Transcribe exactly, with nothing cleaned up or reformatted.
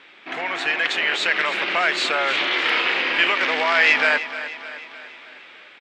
Corners here, next thing you're second off the pace, so if you look at the way that